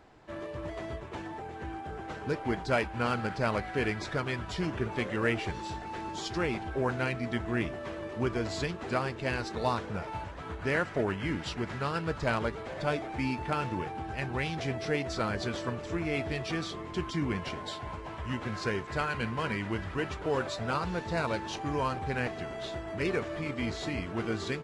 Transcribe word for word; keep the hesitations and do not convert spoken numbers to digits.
Liquid-type non-metallic fittings come in two configurations, straight or ninety degree, with a zinc die-cast lock nut. They're for use with non-metallic Type B conduit and range in trade sizes from three eighths inches to two inches. You can save time and money with Bridgeport's non-metallic screw-on connectors, made of P V C with a zinc